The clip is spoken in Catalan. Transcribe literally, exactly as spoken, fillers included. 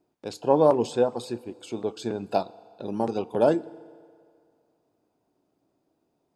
Es troba a l'Oceà Pacífic sud-occidental: el Mar del Corall.